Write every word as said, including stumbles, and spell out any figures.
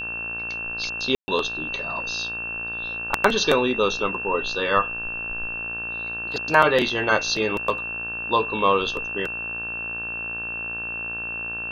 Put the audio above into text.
seal those decals. I'm just going to leave those number boards there, because nowadays you're not seeing lo locomotives with rear